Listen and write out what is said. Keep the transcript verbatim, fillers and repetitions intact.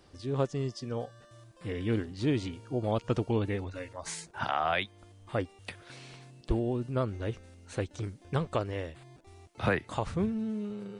じゅうはちにちの、えー、夜じゅうじを回ったところでございます。はーい。はい。どうなんだい最近。なんかね、はい。花粉